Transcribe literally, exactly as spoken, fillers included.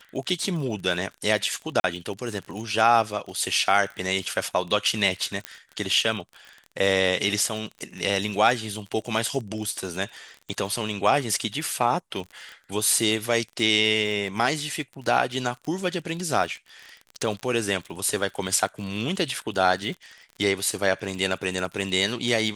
O que que muda, né? É a dificuldade. Então, por exemplo, o Java, o C Sharp, né? A gente vai falar o .ponto net, né? Que eles chamam. é, eles são é, linguagens um pouco mais robustas, né? Então, são linguagens que, de fato, você vai ter mais dificuldade na curva de aprendizagem. Então, por exemplo, você vai começar com muita dificuldade, e aí você vai aprendendo, aprendendo, aprendendo, e aí